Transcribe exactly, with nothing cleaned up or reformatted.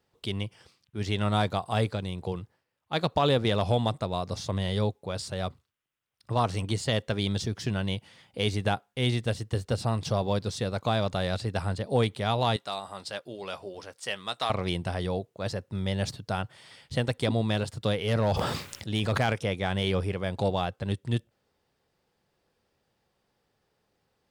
niin kyllä siinä on aika, aika, niin kuin, aika paljon vielä hommattavaa tuossa meidän joukkueessa ja varsinkin se, että viime syksynä niin ei sitä, ei sitä sitten sitä Sanchoa voitu sieltä kaivata ja sitähän se oikea laitaahan se Ole huusi, että sen mä tarviin tähän joukkueeseen, että me menestytään. Sen takia mun mielestä toi ero liigakärkeäkään ei ole hirveän kova, että nyt, nyt